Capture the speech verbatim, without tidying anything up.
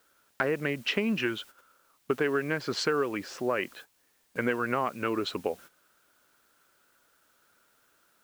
I had made changes, but they were necessarily slight, and they were not noticeable.